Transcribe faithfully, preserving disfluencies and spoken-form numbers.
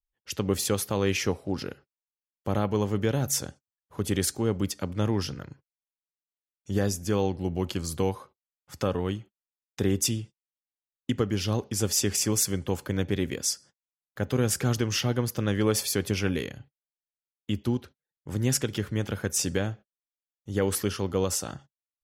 чтобы все стало еще хуже. Пора было выбираться, хоть и рискуя быть обнаруженным. Я сделал глубокий вздох, второй, третий, и побежал изо всех сил с винтовкой наперевес, которая с каждым шагом становилась все тяжелее. И тут, в нескольких метрах от себя, я услышал голоса.